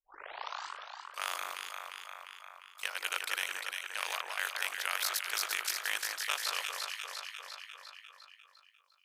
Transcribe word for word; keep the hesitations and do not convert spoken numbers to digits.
yeah, I ended up getting, you know, a lot of higher paying jobs just because of the experience and stuff, so.